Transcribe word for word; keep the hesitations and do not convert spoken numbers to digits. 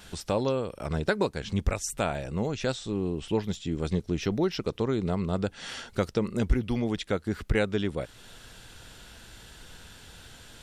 стала, она и так была, конечно, непростая, но сейчас сложностей возникло еще больше, которые нам надо как-то придумывать, как их преодолевать.